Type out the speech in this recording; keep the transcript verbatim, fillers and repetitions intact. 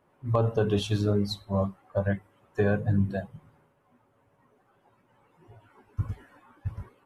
But the decisions were correct there and then.